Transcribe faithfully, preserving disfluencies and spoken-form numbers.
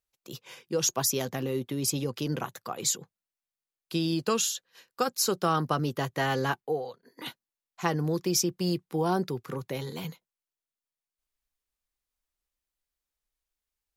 jospa sieltä löytyisi jokin ratkaisu. Kiitos, katsotaanpa mitä täällä on. Hän mutisi piippuaan tuprutellen.